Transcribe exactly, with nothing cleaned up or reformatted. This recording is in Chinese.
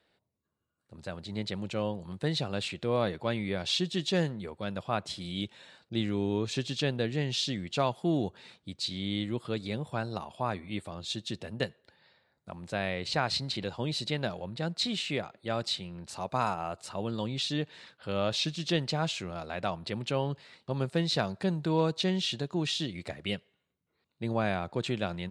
那么在我们今天节目中，我们分享了许多有关于啊失智症有关的话题，例如失智症的认识与照护，以及如何延缓老化与预防失智等等。那我们在下星期的同一时间呢，我们将继续啊邀请曹爸曹文龙医师和失智症家属啊来到我们节目中，和我们分享更多真实的故事与改变。另外啊，过去两年